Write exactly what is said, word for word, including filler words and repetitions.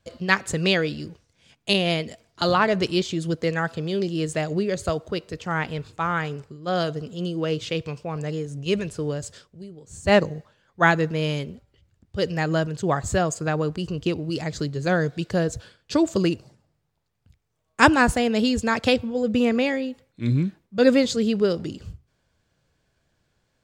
not to marry you. And a lot of the issues within our community is that we are so quick to try and find love in any way, shape, and form that is given to us. We will settle rather than putting that love into ourselves so that way we can get what we actually deserve. Because truthfully, I'm not saying that he's not capable of being married, mm-hmm. but eventually he will be.